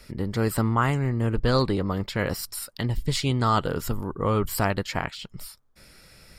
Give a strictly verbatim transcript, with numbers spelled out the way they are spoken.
and enjoys a minor notability among tourists and aficionados of roadside attractions.